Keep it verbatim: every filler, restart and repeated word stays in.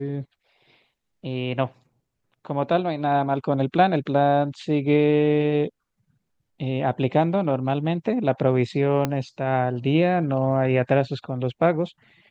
Y no, como tal no hay nada mal con el plan. El plan sigue eh, aplicando normalmente. La provisión está al día, no hay atrasos con los pagos.